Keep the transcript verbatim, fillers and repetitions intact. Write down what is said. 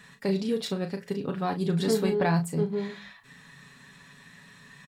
každého člověka, který odvádí dobře mm-hmm. svoji práci. Mm-hmm.